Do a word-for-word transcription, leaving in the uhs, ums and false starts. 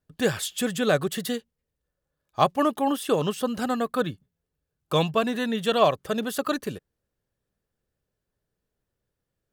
ମୋତେ ଆଶ୍ଚର୍ଯ୍ୟ ଲାଗୁଛି ଯେ ଆପଣ କୌଣସି ଅନୁସନ୍ଧାନ ନକରି କମ୍ପାନୀରେ ନିଜର ଅର୍ଥ ନିବେଶ କରିଥିଲେ।